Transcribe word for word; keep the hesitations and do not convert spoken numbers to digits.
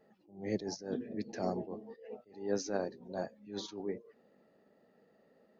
umuherezabitambo Eleyazari na Yozuwe